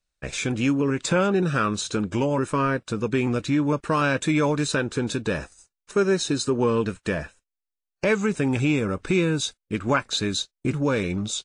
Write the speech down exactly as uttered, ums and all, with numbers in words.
and you will return enhanced and glorified to the being that you were prior to your descent into death, for this is the world of death. Everything here appears, it waxes, it wanes,